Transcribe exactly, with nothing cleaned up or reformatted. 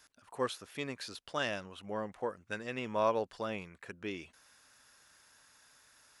Of course, the Phoenix's plan was more important than any model plane could be.